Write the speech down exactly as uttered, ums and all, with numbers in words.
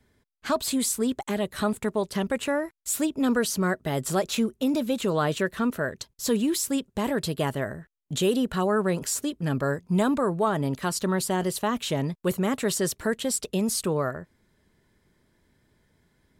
Helps you sleep at a comfortable temperature? Sleep Number smart beds let you individualize your comfort so you sleep better together. J D Power ranks Sleep Number number one in customer satisfaction with mattresses purchased in-store.